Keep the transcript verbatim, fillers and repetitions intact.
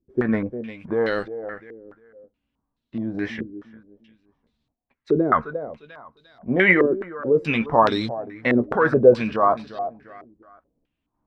spinning their musicians. So now, New York listening party, and of course it doesn't drop